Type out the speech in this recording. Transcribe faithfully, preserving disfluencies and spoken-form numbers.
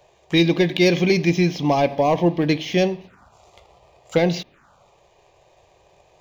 Please look at carefully. This is my powerful prediction. Friends,